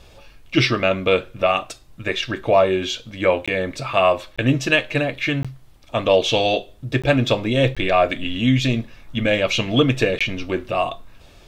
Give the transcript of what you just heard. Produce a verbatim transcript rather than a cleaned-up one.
Just remember that this requires your game to have an internet connection, and also, dependent on the A P I that you're using, you may have some limitations with that.